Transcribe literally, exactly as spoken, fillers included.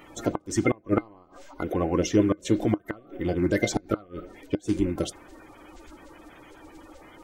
els que participen al programa en col·laboració amb l'Arxiu Comarcal i la Biblioteca Central, ja siguin